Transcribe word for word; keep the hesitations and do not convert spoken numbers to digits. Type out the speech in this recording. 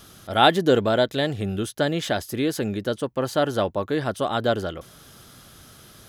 राजदरबारांतल्यान हिंदुस्थानी शास्त्रीय संगीताचो प्रसार जावपाकय हाचो आदार जालो.